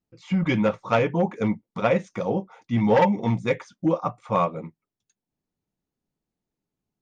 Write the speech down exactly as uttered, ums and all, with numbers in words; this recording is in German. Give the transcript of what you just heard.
Züge nach Freiburg im Breisgau, die morgen um sechs Uhr abfahren?